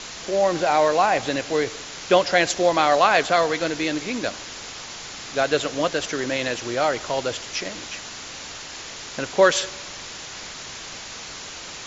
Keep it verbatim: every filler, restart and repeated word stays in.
transforms our lives. And if we don't transform our lives, how are we going to be in the kingdom? God doesn't want us to remain as we are. He called us to change. And of course,